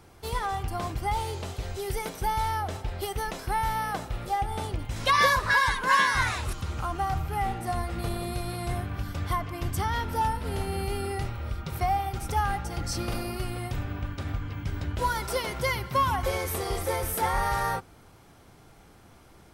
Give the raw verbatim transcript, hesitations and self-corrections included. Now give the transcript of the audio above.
I don't play music loud, hear the crowd yelling, Go Hot Rods! All my friends are near, happy times are here, fans start to cheer. One, two, three, four, this is the sound.